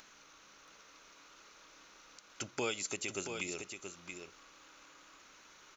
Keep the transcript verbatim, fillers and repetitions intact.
тупая дискотека Сбер.